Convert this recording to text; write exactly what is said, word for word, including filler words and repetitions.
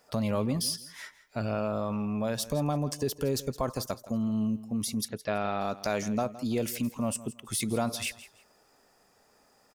Tony Robbins. Uh, spune mai mult despre, despre partea asta, cum, cum simți că te-a, te-a ajutat, el fiind cunoscut cu siguranță și